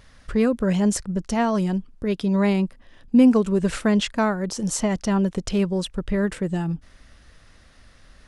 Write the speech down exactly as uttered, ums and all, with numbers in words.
Preobrazhensk battalion, breaking rank, mingled with the French guards and sat down at the tables prepared for them.